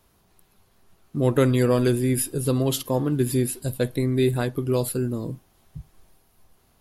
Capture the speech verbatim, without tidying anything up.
Motor neuron disease is the most common disease affecting the hypoglossal nerve.